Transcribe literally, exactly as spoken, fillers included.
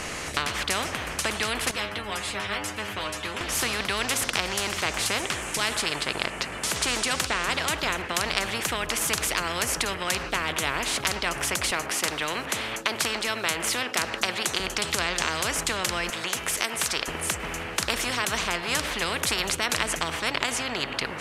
after, but don't forget to wash your hands before too, so you don't risk any infection while changing it. Change your pad or tampon every four to six hours to avoid pad rash and toxic shock syndrome, and change your menstrual cup every eight to twelve hours to avoid leaks and stains. If you have a heavier flow, change them as often as you need to.